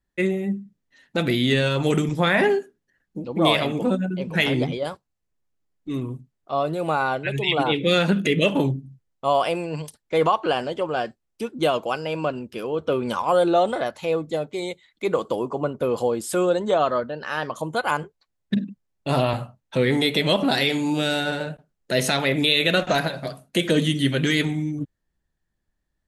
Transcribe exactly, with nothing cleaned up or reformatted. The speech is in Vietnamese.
Ê, nó bị ờ, mô đun hóa, Đúng nghe rồi, em không cũng có em cũng thấy hay. vậy á. Ừ. Ờ, nhưng mà nói chung em là em có thích cây bóp không? ờ, em K-pop là nói chung là trước giờ của anh em mình kiểu từ nhỏ đến lớn nó đã theo cho cái cái độ tuổi của mình từ hồi xưa đến giờ rồi, nên ai mà không thích anh. Ờ, Thường em nghe cây bóp là em ờ, tại sao mà em nghe cái đó ta, cái cơ duyên gì mà đưa em